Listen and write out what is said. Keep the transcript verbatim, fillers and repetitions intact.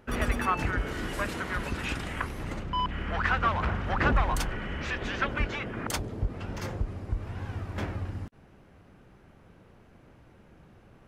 Helicopter west of your position. 我看到了，我看到了，是直升飞机。